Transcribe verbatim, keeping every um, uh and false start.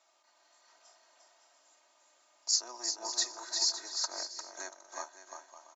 Целый мультик свинка Пеппа.